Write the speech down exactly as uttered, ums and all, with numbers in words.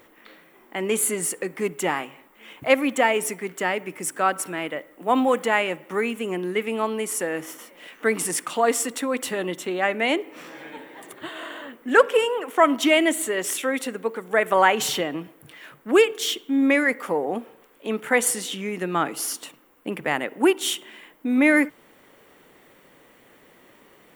And this is a good day. Every day is a good day because God's made it. One more day of breathing and living on this earth brings us closer to eternity. Amen? Looking from Genesis through to the book of Revelation, which miracle impresses you the most? Think about it. Which miracle